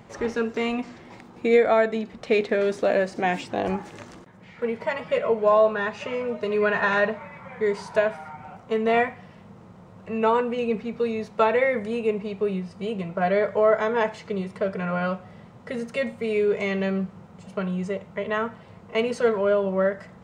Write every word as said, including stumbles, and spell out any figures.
Ask you something. Here are the potatoes. Let us mash them. When you kind of hit a wall mashing, then you want to add your stuff in there. Non-vegan people use butter, vegan people use vegan butter, or I'm actually going to use coconut oil because it's good for you and I um, just want to use it right now. Any sort of oil will work.